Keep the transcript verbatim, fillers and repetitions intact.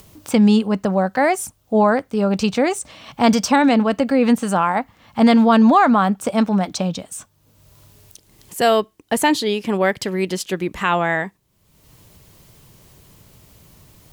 to meet with the workers or the yoga teachers and determine what the grievances are, and then one more month to implement changes. So essentially, you can work to redistribute power